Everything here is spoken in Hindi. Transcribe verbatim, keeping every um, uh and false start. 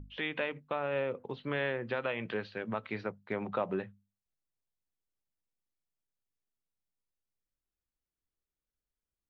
ट्री टाइप का है, उसमें ज्यादा इंटरेस्ट है बाकी सब के मुकाबले।